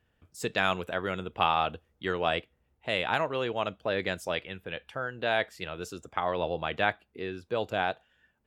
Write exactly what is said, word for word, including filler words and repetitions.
sit down with everyone in the pod, you're like, hey, I don't really want to play against like infinite turn decks. You know, this is the power level my deck is built at.